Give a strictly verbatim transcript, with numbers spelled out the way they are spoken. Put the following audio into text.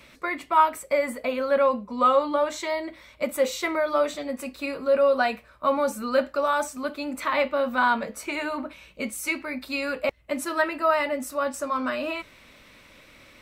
Birchbox is a little glow lotion. It's a shimmer lotion. It's a cute little, like, almost lip gloss looking type of um, tube. It's super cute. And so let me go ahead and swatch some on my hand.